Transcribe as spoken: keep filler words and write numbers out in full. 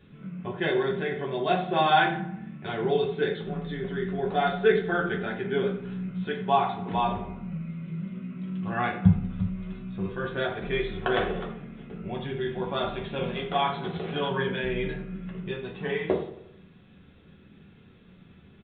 Okay, we're going to take it from the left side, and I rolled a six. One, two, three, four, five, six. Perfect. I can do it. Sixth box with the bottom one. All right. So the first half of the case is ready. One, two, three, four, five, six, seven, eight boxes still remain in the case.